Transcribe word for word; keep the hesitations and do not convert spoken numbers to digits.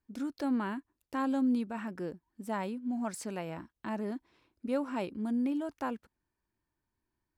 ध्रुथमआ तालमनि बाहागो जाय महर सोलाया, आरो बेवहाय मोननैल' तालफोर दं।